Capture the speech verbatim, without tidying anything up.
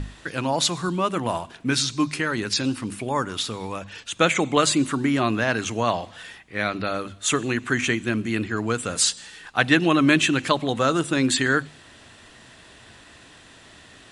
and also her mother-in-law, Missus Bucari. It's in from Florida, so uh, special blessing for me on that as well. And uh, certainly appreciate them being here with us. I did want to mention a couple of other things here.